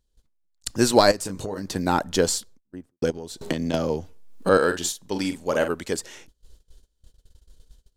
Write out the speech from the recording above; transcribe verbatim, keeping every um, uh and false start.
this is why it's important to not just read labels and know or, or just believe whatever, because